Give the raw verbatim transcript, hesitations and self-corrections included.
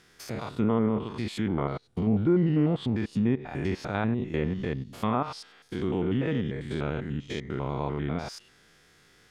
Certains régiments, dont deux millions, sont destinés à l'Espagne et à l'Italie. En mars, Euroliel a réalisé le masque.